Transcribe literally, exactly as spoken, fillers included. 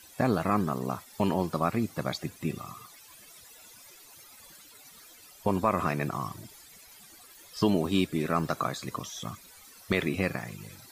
Tällä rannalla on oltava riittävästi tilaa. On varhainen aamu. Sumu hiipii rantakaislikossa. Meri heräilee.